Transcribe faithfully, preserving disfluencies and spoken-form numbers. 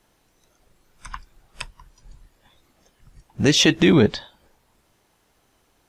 This should do it.